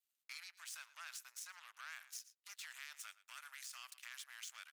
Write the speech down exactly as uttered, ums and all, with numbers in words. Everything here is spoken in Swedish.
eighty percent less than similar brands. Get your hands on buttery soft cashmere sweater.